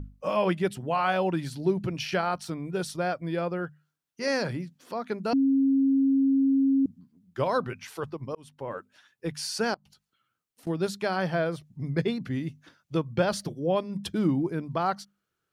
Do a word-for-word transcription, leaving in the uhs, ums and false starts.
oh, he gets wild, he's looping shots and this, that, and the other. Yeah, he fucking does garbage for the most part, except for this guy has maybe the best one two in boxing.